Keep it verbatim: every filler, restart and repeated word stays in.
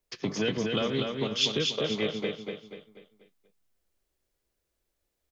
Sehr gut, Larry, und stirbt angeben.